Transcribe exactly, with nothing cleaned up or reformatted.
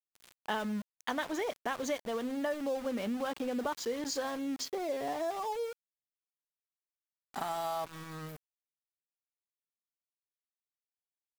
Um, and that was it. That was it. There were no more women working on the buses until... Um...